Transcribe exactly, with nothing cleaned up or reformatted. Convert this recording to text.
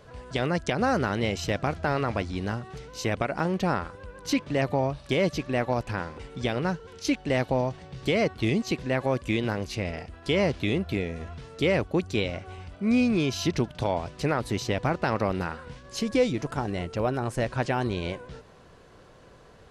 yang na kya na na ne shebar tang nang ba yi na shebar ang cha chik le go ge chik le go tang yang na chik le go ge dun chik le go ju nang che ge dun dun ge gu ge ni ni xi zhu to ti na zu shebar tang ro na 七节语助看呢，这我能在卡家呢。